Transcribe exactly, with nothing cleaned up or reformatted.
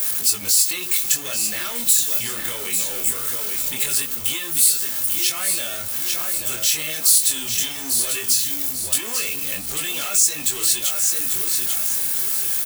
It's a mistake to announce you're going over because it gives China the chance to do what it's doing and putting us into a situation.